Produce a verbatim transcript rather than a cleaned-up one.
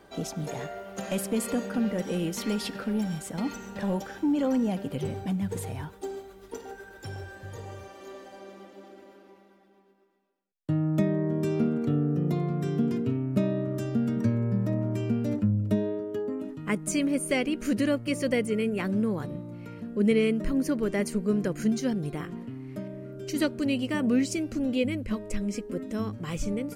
계십니다. 에스비에스 닷컴 닷 에이유 슬래시 코리안에서 더욱 흥미로운 이야기들을 만나보세요. 아침 햇살이 부드럽게 쏟아지는 양로원. 오늘은 평소보다 조금 더 분주합니다. 추석 분위기가 물씬 풍기는 벽 장식부터 맛있는